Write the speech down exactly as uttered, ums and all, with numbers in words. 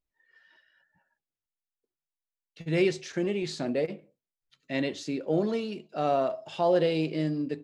Today is Trinity Sunday, and it's the only uh, holiday in the